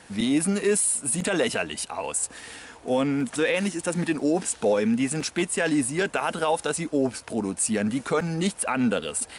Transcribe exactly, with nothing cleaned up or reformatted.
Wesen ist, sieht er lächerlich aus. Und so ähnlich ist das mit den Obstbäumen. Die sind spezialisiert darauf, dass sie Obst produzieren. Die können nichts anderes.